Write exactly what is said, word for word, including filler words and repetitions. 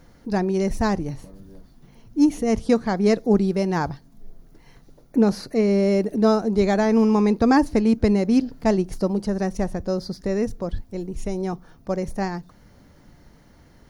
Ramírez Arias y Sergio Javier Uribe Nava. Nos eh, no, llegará en un momento más Felipe Neville Calixto. Muchas gracias a todos ustedes por el diseño, por esta